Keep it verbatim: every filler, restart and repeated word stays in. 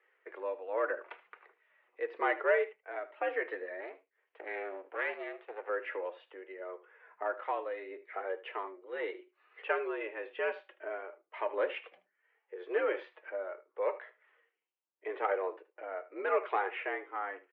the global order. It's my great uh, pleasure today to bring into the virtual studio our colleague uh, Chung Lee. Chung Lee has just uh, published his newest uh, book entitled uh, Middle Class Shanghai,